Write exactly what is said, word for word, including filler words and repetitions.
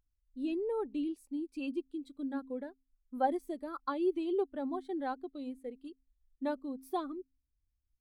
ఎన్నో డీల్స్ని చేజిక్కించుకున్నా కూడా వరుసగా ఐదేళ్ళు ప్రమోషన్ రాకపోయేసరికి నాకు ఉత్సాహం